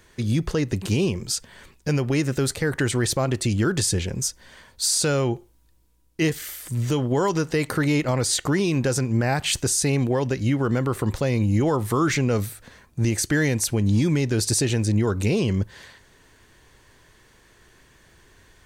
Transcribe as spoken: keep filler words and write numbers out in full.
You played the games and the way that those characters responded to your decisions. So if the world that they create on a screen doesn't match the same world that you remember from playing your version of the experience when you made those decisions in your game,